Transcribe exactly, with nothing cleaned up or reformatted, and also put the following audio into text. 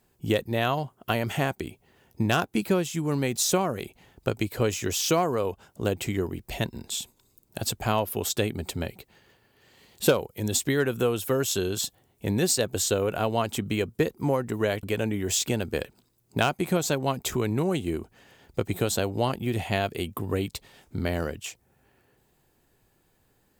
Yet now I am happy, not because you were made sorry, but because your sorrow led to your repentance. That's a powerful statement to make. So, in the spirit of those verses, in this episode, I want to be a bit more direct, get under your skin a bit. Not because I want to annoy you, but because I want you to have a great marriage.